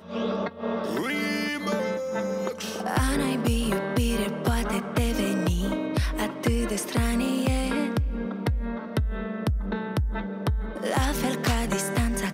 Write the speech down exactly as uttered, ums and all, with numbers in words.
Она бьет перепады, ты вини, а ты de stranier. La fel ca distanța